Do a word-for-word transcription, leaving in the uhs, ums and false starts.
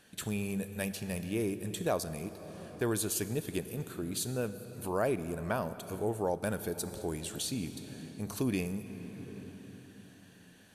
Between nineteen ninety-eight and two thousand eight, there was a significant increase in the variety and amount of overall benefits employees received, including